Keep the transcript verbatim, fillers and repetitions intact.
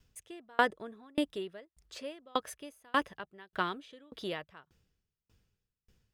इसके बाद उन्होंने केवल छह बॉक्स के साथ अपना काम शुरू किया था।